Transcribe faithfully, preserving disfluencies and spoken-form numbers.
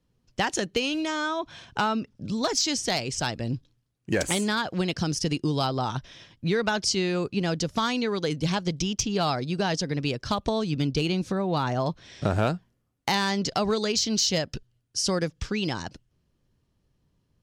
That's a thing now. Um, let's just say, Simon. Yes. And not when it comes to the ooh la la. You're about to, you know, define your relationship, have the D T R. You guys are going to be a couple. You've been dating for a while. Uh-huh. And a relationship sort of prenup.